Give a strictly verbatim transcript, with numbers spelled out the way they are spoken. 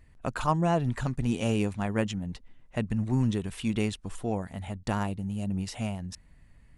A comrade in Company A of my regiment had been wounded a few days before and had died in the enemy's hands.